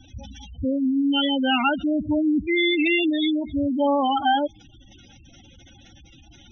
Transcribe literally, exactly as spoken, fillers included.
ثم يبعثكم فيه ليقضى